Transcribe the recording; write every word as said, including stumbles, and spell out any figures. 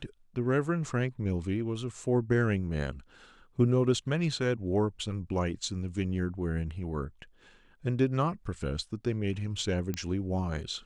The Reverend Frank Milvey was a forbearing man, who noticed many sad warps and blights in the vineyard wherein he worked, and did not profess that they made him savagely wise.